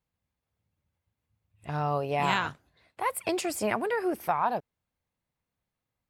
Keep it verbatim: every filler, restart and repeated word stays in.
Oh, yeah. Yeah. That's interesting. I wonder who thought of